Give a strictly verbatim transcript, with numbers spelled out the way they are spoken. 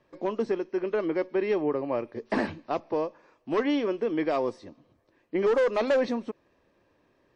கொண்டு செலுத்துகின்ற மிகப்பெரிய ஊடகமா இருக்கு. அப்போ மொழி வந்து மிக அவசியம். இங்க கூட ஒரு நல்ல விஷயம்